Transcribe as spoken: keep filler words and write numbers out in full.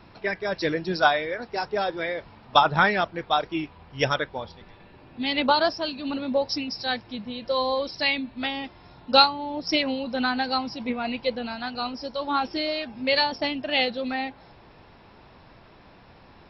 क्या क्या चैलेंजेस आए हैं, क्या क्या जो है बाधाएं आपने पार की यहाँ तक पहुँचने की? मैंने बारह साल की उम्र में बॉक्सिंग स्टार्ट की थी, तो उस टाइम मैं गांव से हूँ, धनाना गांव से, भिवानी के धनाना गांव से, तो वहाँ से मेरा सेंटर है जो मैं